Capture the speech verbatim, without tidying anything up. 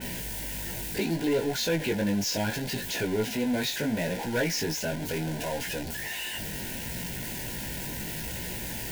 Pete and Blair also give an insight into two of their most dramatic races they've been involved in.